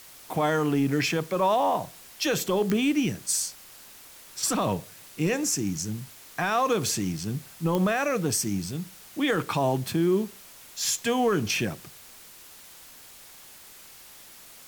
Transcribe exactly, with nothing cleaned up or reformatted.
choir leadership at all, just obedience. So, in season, out of season, no matter the season, we are called to stewardship.